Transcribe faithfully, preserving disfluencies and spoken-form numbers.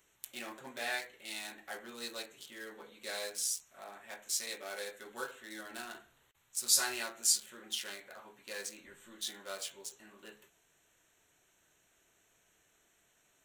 you know, come back, and I really like to hear what you guys uh, have to say about it, if it worked for you or not. So signing out, this is Fruit and Strength. I hope you guys eat your fruits and your vegetables and live